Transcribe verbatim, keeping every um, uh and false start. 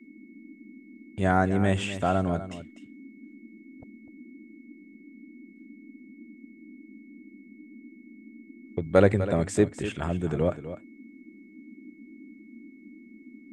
يعني ماشي، تعالى نودي. خد بالك انت ما كسبتش لحد دلوقتي.